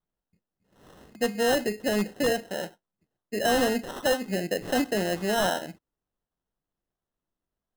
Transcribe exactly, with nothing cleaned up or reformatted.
The boy becomes fearful. The omens told him that something was wrong.